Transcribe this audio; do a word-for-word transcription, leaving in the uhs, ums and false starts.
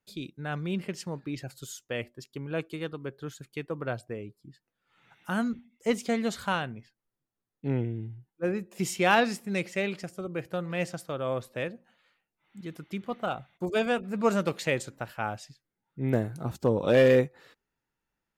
να μην χρησιμοποιείς αυτούς τους παίχτες, και μιλάω και για τον Πετρούσεφ και τον Μπρασδέικης, αν έτσι κι αλλιώς χάνεις. Mm. Δηλαδή θυσιάζεις την εξέλιξη αυτών των παιχτών μέσα στο ρόστερ για το τίποτα, που βέβαια δεν μπορείς να το ξέρεις ότι θα χάσεις. Ναι, αυτό. Ε,